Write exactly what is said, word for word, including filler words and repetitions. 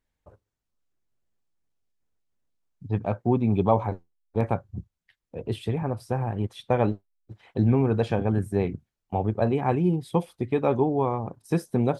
بتبقى كودينج بقى وحاجات. الشريحه نفسها هي تشتغل، الميموري ده شغال ازاي؟ ما هو بيبقى ليه عليه سوفت كده جوه سيستم نفسه.